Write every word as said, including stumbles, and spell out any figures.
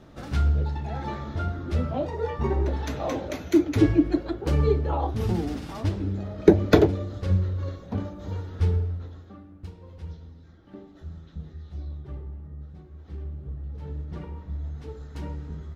dog food.